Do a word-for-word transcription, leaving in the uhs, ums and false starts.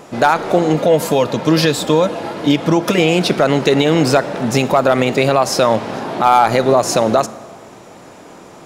Dá um conforto para o gestor e para o cliente, para não ter nenhum desenquadramento em relação à regulação das